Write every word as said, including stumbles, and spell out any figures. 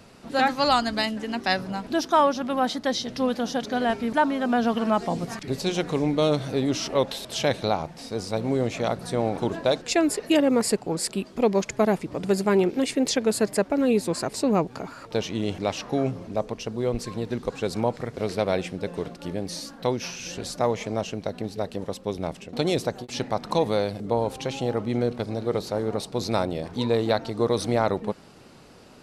Zadowolony będzie na pewno. Do szkoły, żeby właśnie też się czuły troszeczkę lepiej. Dla mnie to będzie ogromna pomoc. Rycerze Kolumba już od trzech lat zajmują się akcją kurtek. Ksiądz Jarema Sykulski, proboszcz parafii pod wezwaniem Najświętszego Serca Pana Jezusa w Suwałkach. Też i dla szkół, dla potrzebujących, nie tylko przez M O P R rozdawaliśmy te kurtki, więc to już stało się naszym takim znakiem rozpoznawczym. To nie jest takie przypadkowe, bo wcześniej robimy pewnego rodzaju rozpoznanie, ile jakiego rozmiaru